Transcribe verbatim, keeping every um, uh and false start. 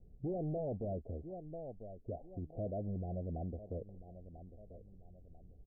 You're a lawbreaker. You're a lawbreaker. He said every man is an underfoot.